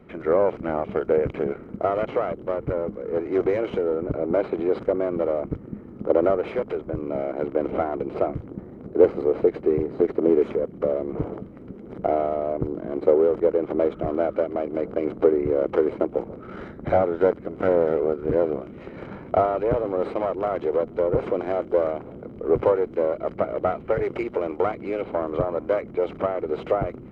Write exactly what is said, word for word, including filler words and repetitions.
Can draw now for a day or two. Uh, that's right, but uh, you'll be interested in a message just come in that uh, that another ship has been uh, has been found and sunk. This is a sixty meter ship, um, um, and so we'll get information on that. That might make things pretty uh, pretty simple. How does that compare with the other one? Uh, the other one was somewhat larger, but uh, this one had uh, reported uh, about thirty people in black uniforms on the deck just prior to the strike.